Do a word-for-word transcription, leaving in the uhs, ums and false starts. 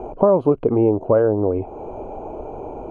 Quarles looked at me inquiringly.